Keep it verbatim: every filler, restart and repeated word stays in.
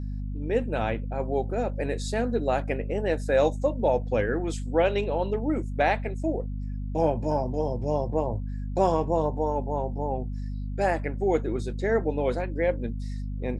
midnight, I woke up and it sounded like an N F L football player was running on the roof back and forth. Boom, boom, boom, boom, boom, boom, boom, boom, boom, boom, back and forth. It was a terrible noise. I grabbed and, and